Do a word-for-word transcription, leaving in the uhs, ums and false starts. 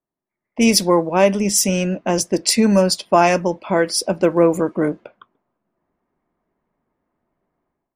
These were widely seen as the two most viable parts of the rover group.